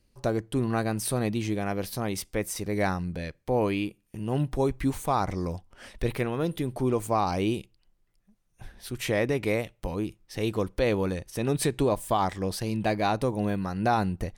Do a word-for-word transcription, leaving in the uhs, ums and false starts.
che tu in una canzone dici che a una persona gli spezzi le gambe, poi non puoi più farlo, perché nel momento in cui lo fai succede che poi sei colpevole. Se non sei tu a farlo, sei indagato come mandante.